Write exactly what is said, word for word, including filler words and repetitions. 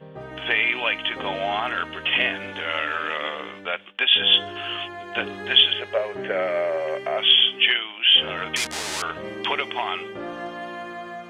They like to go on or pretend or, uh, that this is that this is about uh, us Jews or the people who were put upon